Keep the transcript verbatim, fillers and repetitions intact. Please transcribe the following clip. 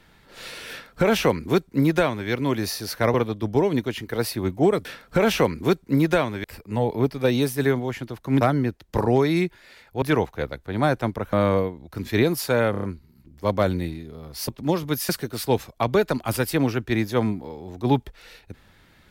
Хорошо, вы недавно вернулись из города Дубровник, очень красивый город. Хорошо, вы недавно, но вы туда ездили, в общем-то, в саммит ПРОИ. Вот командировка, я так понимаю, там конференция глобальный. Может быть, несколько слов об этом, а затем уже перейдем вглубь.